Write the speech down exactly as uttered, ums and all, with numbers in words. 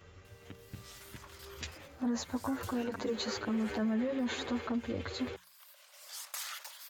Распаковка электрического автомобиля, что в комплекте?